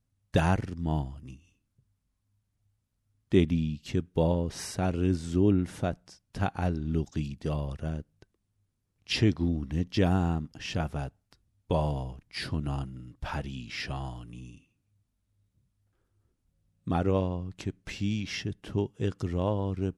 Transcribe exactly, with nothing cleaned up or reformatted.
درمانی. دلی که با سر زلفت تعلقی دارد چگونه جمع شود با چنان پریشانی. مرا که پیش تو اقرار